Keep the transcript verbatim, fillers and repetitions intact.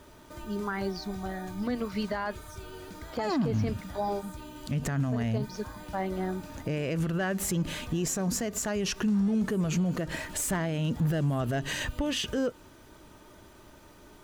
e mais uma, uma novidade que acho hum. que é sempre bom. Então não para é? Quem nos acompanha. É, é verdade, sim. E são sete saias que nunca, mas nunca saem da moda. Pois... Uh,